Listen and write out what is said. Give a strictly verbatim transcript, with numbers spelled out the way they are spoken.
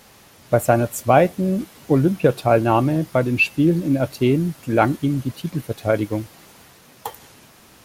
Bei seiner zweiten Olympiateilnahme bei den Spielen in Athen gelang ihm die Titelverteidigung.